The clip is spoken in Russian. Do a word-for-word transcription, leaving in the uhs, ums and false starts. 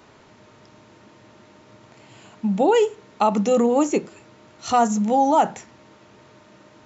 бой абдурозик хасбулат